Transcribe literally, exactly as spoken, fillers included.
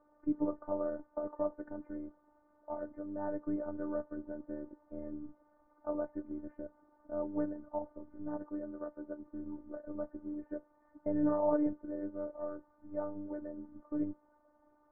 people of color across the country are dramatically underrepresented in elected leadership. Uh, women also dramatically underrepresented in elected leadership. And in our audience today are, are young women, including